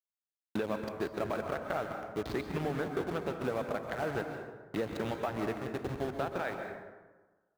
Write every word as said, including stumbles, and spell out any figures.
levar trabalho para casa. Eu sei que no momento que eu começasse a levar para casa, ia ser uma barreira que não tem como voltar atrás.